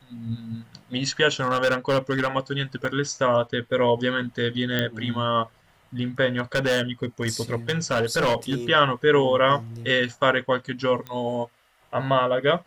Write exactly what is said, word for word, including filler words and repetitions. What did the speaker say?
Mm, mi dispiace non aver ancora programmato niente per l'estate, però ovviamente viene Mm, prima l'impegno accademico e poi potrò sì. pensare. Però il Senti, piano per mm, ora dimmi. è fare qualche giorno a Malaga